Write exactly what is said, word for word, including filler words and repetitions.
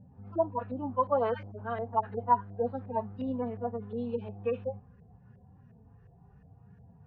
compartir un poco de esto, ¿no? Esas, esas, esos trampines, esas semillas, esquejes